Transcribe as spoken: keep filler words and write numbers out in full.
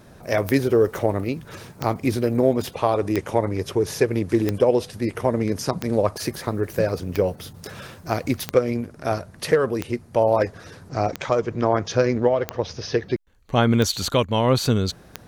Our visitor economy um, is an enormous part of the economy. It's worth seventy billion dollars to the economy and something like six hundred thousand jobs. Uh, it's been uh, terribly hit by uh, COVID nineteen right across the sector. Prime Minister Scott Morrison is